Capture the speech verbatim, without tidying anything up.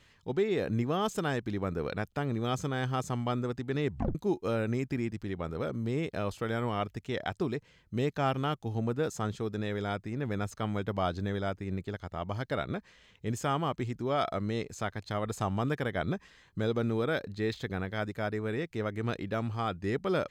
ඔබේ නිවාස ණය පිළිබඳව නැත්නම් නිවාස ණය හා සම්බන්ධව තිබෙන බැංකු නීති රීති පිළිබඳව මේ ඕස්ට්‍රේලියානු ආර්ථිකය ඇතුලේ මේ කාරණා කොහොමද සංශෝධනය වෙලා තියෙන්නේ වෙනස්කම් වලට භාජනය වෙලා තියෙන්නේ කියලා කතා බහ කරන්න. ඒ නිසාම අපි හිතුවා මේ සාකච්ඡාවට සම්බන්ධ කරගන්න මෙල්බන් නුවර ජ්‍යෙෂ්ඨ ගණකාධිකාරීවරයෙක් ඒ වගේම ඉඩම් හා දේපළ